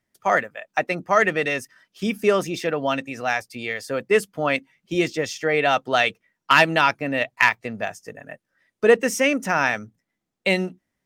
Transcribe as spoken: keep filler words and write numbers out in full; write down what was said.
part of it. I think part of it is he feels he should have won it these last two years. So at this point, he is just straight up like, I'm not going to act invested in it. But at the same time, in